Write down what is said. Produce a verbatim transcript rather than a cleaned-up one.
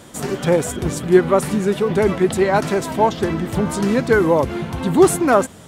Test ist, was die sich unter einem P C R-Test vorstellen. Wie funktioniert der überhaupt? Die wussten das.